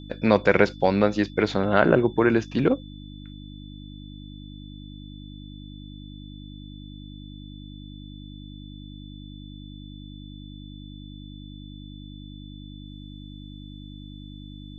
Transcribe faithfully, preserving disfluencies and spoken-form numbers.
no te respondan si es personal, algo por el estilo.